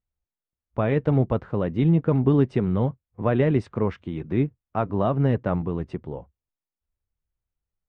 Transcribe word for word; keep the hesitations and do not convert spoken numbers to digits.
Поэтому под холодильником было темно, валялись крошки еды, а главное, там было тепло.